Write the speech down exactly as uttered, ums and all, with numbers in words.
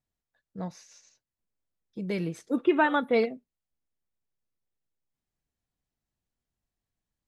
Nossa, que delícia. Tudo que vai manteiga.